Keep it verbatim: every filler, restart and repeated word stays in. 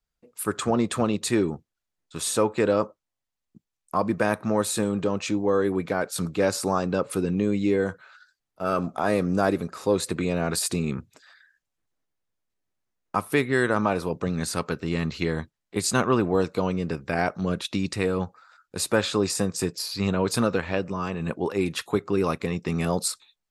for twenty twenty-two. So soak it up. I'll be back more soon. Don't you worry. We got some guests lined up for the new year. Um, I am not even close to being out of steam. I figured I might as well bring this up at the end here. It's not really worth going into that much detail, especially since it's, you know, it's another headline and it will age quickly like anything else.